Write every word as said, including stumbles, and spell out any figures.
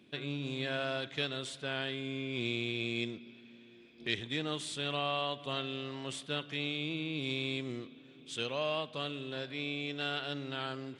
إياك نستعين اهدنا الصراط المستقيم صراط الذين أنعمت